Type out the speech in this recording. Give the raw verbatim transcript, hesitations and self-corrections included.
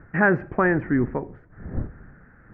has plans for you folks.